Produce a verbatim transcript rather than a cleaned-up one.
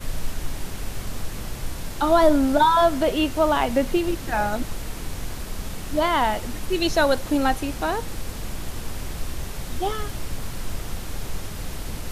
Oh, I love the Equalizer, the T V show. Yeah, the T V show with Queen Latifah. Yeah.